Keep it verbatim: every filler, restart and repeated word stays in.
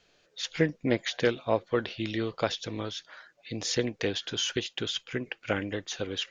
Sprint Nextel offered Helio customers incentives to switch to Sprint branded service plans.